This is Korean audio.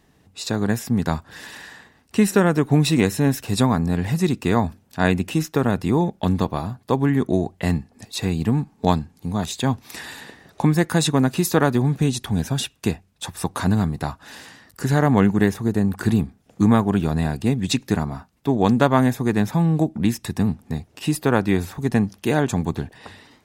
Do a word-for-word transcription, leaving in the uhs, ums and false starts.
시작을 했습니다. 키스더라디오 공식 에스엔에스 계정 안내를 해드릴게요. 아이디 키스더라디오 언더바 더블유온 제 이름 원인 거 아시죠? 검색하시거나 키스더라디오 홈페이지 통해서 쉽게 접속 가능합니다. 그 사람 얼굴에 소개된 그림, 음악으로 연애하기의 뮤직 드라마, 또 원다방에 소개된 선곡 리스트 등 네, 키스더라디오에서 소개된 깨알 정보들